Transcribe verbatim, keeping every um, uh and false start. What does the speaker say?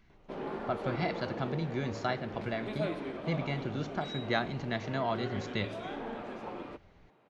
But perhaps as the company grew in size and popularity, they began to lose touch with their international audience instead.